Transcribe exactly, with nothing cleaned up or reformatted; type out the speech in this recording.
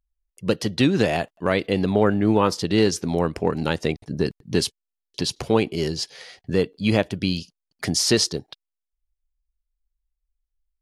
But to do that, right, and the more nuanced it is, the more important I think that this this point is, that you have to be consistent.